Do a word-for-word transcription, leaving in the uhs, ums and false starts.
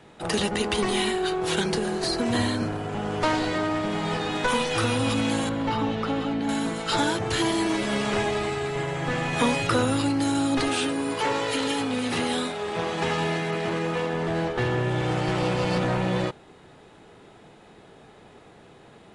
De la pépinière, fin de semaine. Encore une heure, encore une heure à peine. Encore une heure de jour et la nuit vient.